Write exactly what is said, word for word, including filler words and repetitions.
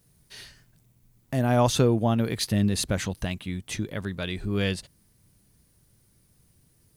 And I also want to extend a special thank you to everybody who has